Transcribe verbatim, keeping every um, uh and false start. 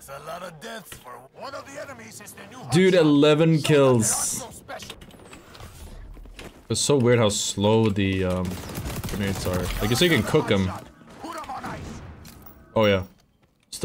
A lot of deaths for one of the enemies is the new dude, eleven kills. It's so weird how slow the um, grenades are. I guess you can cook them. Oh yeah.